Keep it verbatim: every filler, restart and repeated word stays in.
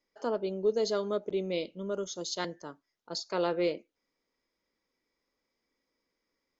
a l'avinguda Jaume primer, número seixanta, a Escalaver.